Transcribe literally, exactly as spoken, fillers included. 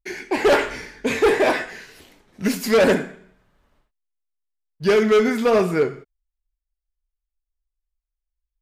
Lütfen. Gelmeniz lazım.